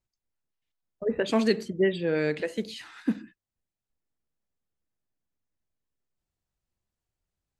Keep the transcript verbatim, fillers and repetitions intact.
Oui, ça change des petits déj euh, classiques.